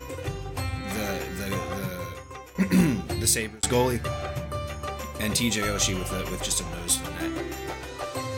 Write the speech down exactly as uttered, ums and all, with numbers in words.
the the the, the Sabres goalie, and T J Oshie with a, with just a nose for the net.